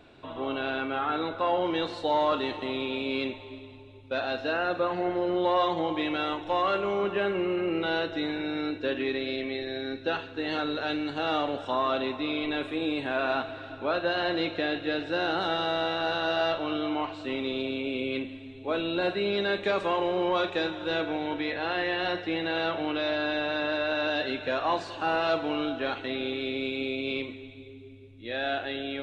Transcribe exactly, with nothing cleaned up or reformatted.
ربنا مع القوم الصالحين فأثابهم الله بما قالوا جنات تجري من تحتها الأنهار خالدين فيها وذلك جزاء المحسنين والذين كفروا وكذبوا بآياتنا أولئك أصحاب الجحيم. يا أيها